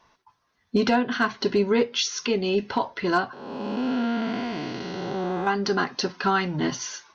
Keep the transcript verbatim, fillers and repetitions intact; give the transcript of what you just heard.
You don't have to be rich, skinny, popular. Random act of kindness.